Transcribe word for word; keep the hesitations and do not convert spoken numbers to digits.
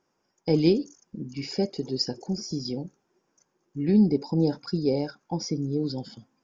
Elle est, du fait de sa concision, l'une des premières prières enseignées aux enfants.